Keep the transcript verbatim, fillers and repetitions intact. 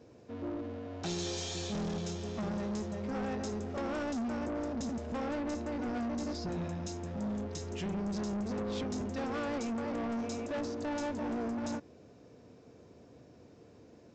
Dreams in which I'm dying, the best I know.